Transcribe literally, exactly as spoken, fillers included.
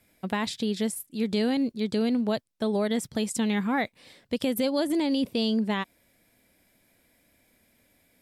Vashti, just you're doing you're doing what the Lord has placed on your heart, because it wasn't anything that